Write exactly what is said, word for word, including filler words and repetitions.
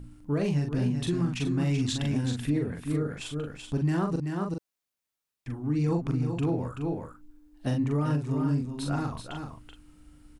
Ray had been too much amazed to interfere at first, but now that now that to reopen the door and drive the lynx out.